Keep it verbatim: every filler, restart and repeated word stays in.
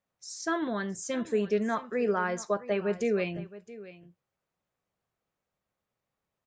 Someone simply did not realize what they were doing.